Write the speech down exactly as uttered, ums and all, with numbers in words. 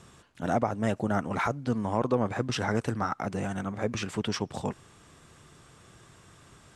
انا ابعد ما يكون عن، ولحد النهارده ما بحبش الحاجات المعقده، يعني انا ما بحبش الفوتوشوب خالص.